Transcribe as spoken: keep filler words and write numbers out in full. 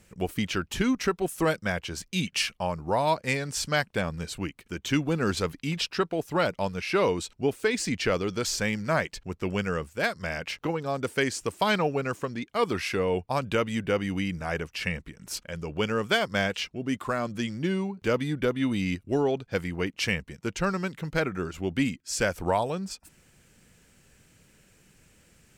will feature two triple threat matches each on Raw and SmackDown this week. The two winners of each triple threat on the shows will face each other the same night, with the winner of that match going on to face the final winner from the other show on W W E Night of Champions. And the winner of that match will be crowned the new W W E World Heavyweight Champion. The tournament competitors will be Seth Rollins,